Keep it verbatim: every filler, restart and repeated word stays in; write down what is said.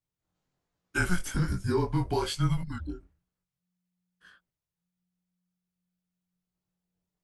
Evet evet ya ben başladım böyle.